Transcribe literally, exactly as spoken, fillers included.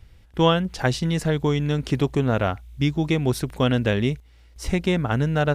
또한 자신이 살고 있는 기독교 나라 미국의 모습과는 달리 세계 많은 나라